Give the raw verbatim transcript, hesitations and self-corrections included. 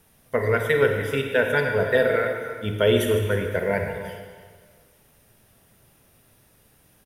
per les seves visites a Anglaterra i països mediterranis.